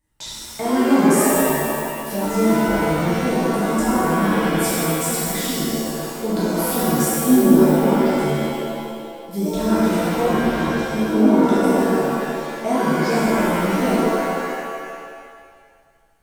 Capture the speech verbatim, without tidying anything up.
Enemy missile， 条件为美国当造的那个svensk maskin och då främst invandrarmarknaden. Vi kan markera Holland i olika delar eller jämföra med hela